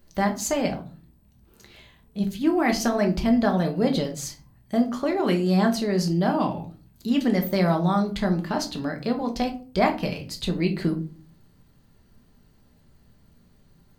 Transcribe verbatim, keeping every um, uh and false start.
that sale. If you are selling ten dollar widgets, then clearly the answer is no. Even if they are a long-term customer, it will take decades to recoup